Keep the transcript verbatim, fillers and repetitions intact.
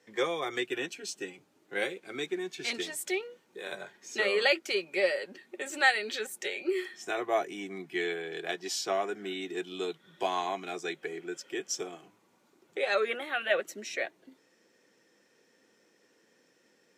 go, I make it interesting, right? I make it interesting. Interesting? Yeah. So, no, you like to eat good. It's not interesting. It's not about eating good. I just saw the meat. It looked bomb. And I was like, babe, let's get some. Yeah, we're going to have that with some shrimp.